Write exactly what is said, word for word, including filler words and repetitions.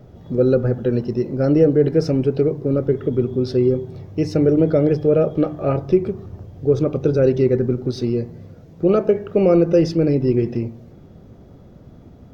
वल्लभ भाई पटेल ने की थी। गांधी अम्बेडकर समझौते को पूना पैक्ट को बिल्कुल सही है। इस सम्मेलन में कांग्रेस द्वारा अपना आर्थिक घोषणा पत्र जारी किए गए थे, बिल्कुल सही है। पूना पैक्ट को मान्यता इसमें नहीं दी गई थी।